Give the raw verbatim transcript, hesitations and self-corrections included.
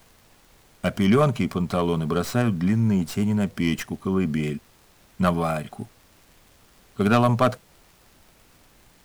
А пеленки и панталоны бросают длинные тени на печку, колыбель, на Варьку. Когда лампадка